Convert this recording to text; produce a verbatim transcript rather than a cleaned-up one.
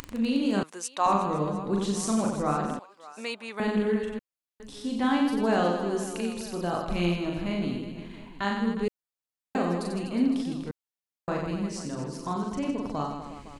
The meaning of this doggerel, which is somewhat broad, may be rendered, he dines well who escapes without paying a penny, and who bids farewell to the innkeeper wiping his nose on the tablecloth.